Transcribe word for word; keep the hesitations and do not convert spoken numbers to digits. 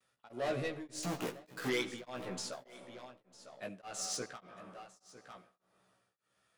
I love him who seeketh to create beyond himself, and thus succumb, and thus succumb.